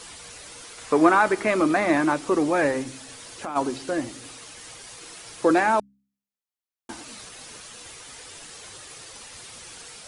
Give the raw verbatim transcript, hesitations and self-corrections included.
But when I became a man, I put away childish things. For now